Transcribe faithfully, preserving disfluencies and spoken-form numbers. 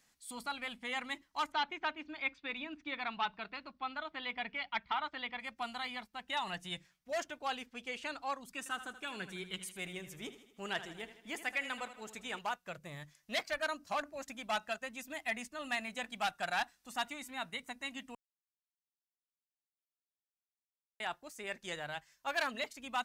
Social welfare में। और साथ ही साथ इसमें एक्सपीरियंस की अगर हम बात करते हैं तो पंद्रह से लेकर के अठारह से लेकर के पंद्रह ईयर्स तक क्या होना चाहिए, पोस्ट क्वालिफिकेशन, और उसके साथ साथ क्या होना चाहिए, एक्सपीरियंस भी होना चाहिए। ये सेकंड नंबर पोस्ट की हम बात करते हैं। नेक्स्ट अगर हम थर्ड पोस्ट की बात करते हैं जिसमें एडिशनल मैनेजर की बात कर रहा है, तो साथियों इसमें आप देख सकते हैं कि आपको शेयर किया जा रहा है। अगर हम नेक्स्ट की बात